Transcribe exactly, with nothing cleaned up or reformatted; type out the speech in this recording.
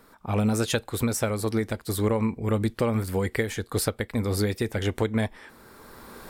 ale na začiatku sme sa rozhodli takto s Úrom urobiť to len v dvojke, všetko sa pekne dozviete, takže poďme